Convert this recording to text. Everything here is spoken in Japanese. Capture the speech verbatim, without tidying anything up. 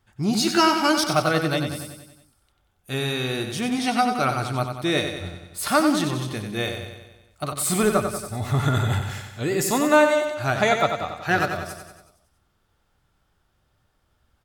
にじかんはんしか働いてないんです。えー、じゅうにじはんから始まってさんじの時点であと潰れたんですえそんなに早かった、はい、早かったです。